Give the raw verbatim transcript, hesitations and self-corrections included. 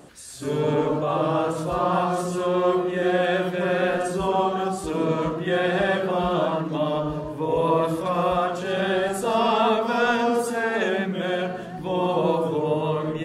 Sub sub sub sub vo face